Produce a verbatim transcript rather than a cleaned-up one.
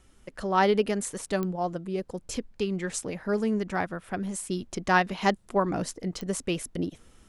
It collided against the stone wall. The vehicle tipped dangerously, hurling the driver from his seat to dive head foremost into the space beneath.